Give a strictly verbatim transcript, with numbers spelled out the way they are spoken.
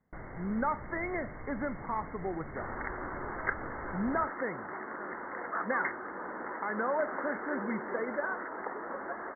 Nothing is impossible with God. Nothing. Now, I know as Christians we say that,